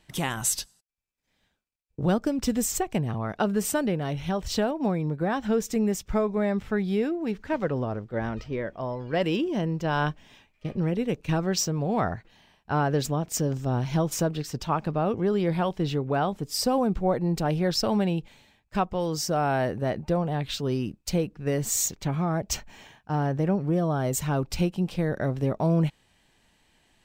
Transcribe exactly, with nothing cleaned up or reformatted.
Cast. Welcome to the second hour of the Sunday Night Health Show. Maureen McGrath hosting this program for you. We've covered a lot of ground here already and uh, getting ready to cover some more. Uh, there's lots of uh, health subjects to talk about. Really, your health is your wealth. It's so important. I hear so many couples uh, that don't actually take this to heart. Uh, they don't realize how taking care of their own